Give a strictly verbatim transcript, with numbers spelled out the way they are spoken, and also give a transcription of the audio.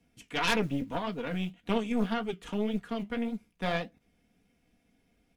You gotta be bothered. I mean, don't you have a towing company that